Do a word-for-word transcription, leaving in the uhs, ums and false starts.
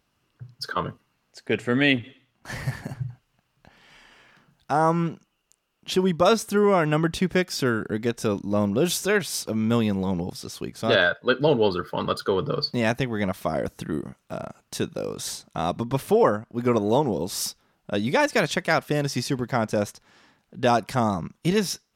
It's coming. It's good for me. um, should we buzz through our number two picks or, or get to Lone Wolves? There's a million Lone Wolves this week. So yeah, I, Lone Wolves are fun. Let's go with those. Yeah, I think we're going to fire through uh, to those. Uh, but before we go to the Lone Wolves, uh, you guys got to check out fantasy super contest dot com. It is